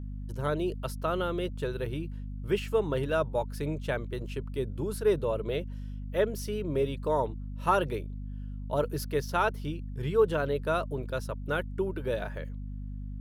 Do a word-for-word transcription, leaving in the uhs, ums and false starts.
राजधानी अस्ताना में चल रही विश्व महिला बॉक्सिंग चैंपियनशिप के दूसरे दौर में एम.सी. मैरी कॉम हार गईं और इसके साथ ही रियो जाने का उनका सपना टूट गया है।